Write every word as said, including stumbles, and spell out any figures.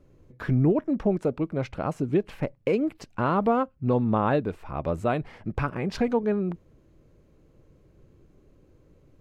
Knotenpunkt Saarbrückener Straße wird verengt, aber normal befahrbar sein. Ein paar Einschränkungen